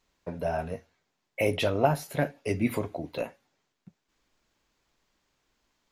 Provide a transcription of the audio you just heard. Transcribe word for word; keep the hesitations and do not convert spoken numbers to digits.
caudale è giallastra e biforcuta.